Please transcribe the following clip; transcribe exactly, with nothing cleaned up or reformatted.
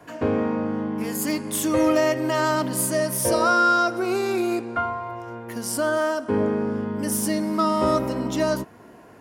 Is it too late now to say sorry? 'Cause I'm missing more than just